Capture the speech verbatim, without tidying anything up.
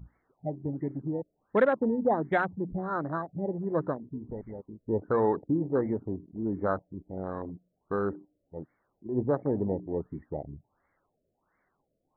has been good to hear. What about the new guy, Josh McCown? How, how did he look on Tuesday, Jesse? Yeah, so Tuesday, I guess, was really Josh McCown first. Like, it was definitely the most work he's gotten.